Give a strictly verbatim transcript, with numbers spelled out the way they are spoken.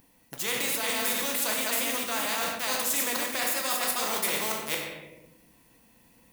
ਜੇ ਡਿਜ਼ਾਈਨ ਬਿਲਕੁਲ ਸਹੀ ਨਹੀਂ ਹੁੰਦਾ ਹੈ ਤਾਂ ਤੁਸੀਂ ਮੈਨੂੰ ਪੈਸੇ ਵਾਪਸ ਕਰੋਗੇ।